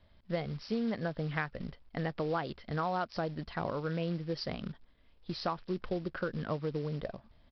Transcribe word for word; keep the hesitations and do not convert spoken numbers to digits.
Then, seeing that nothing happened, and that the light and all outside the tower remained the same, he softly pulled the curtain over the window.